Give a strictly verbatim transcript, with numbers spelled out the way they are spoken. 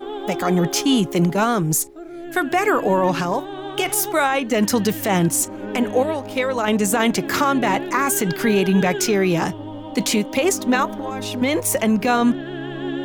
like on your teeth and gums. For better oral health, get Spry Dental Defense, an oral care line designed to combat acid-creating bacteria. The toothpaste, mouthwash, mints, and gum